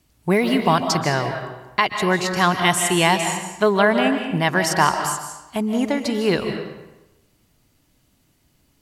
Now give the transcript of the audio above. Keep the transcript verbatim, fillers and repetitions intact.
Where you want to go. At Georgetown S C S, the learning never stops, and neither do you.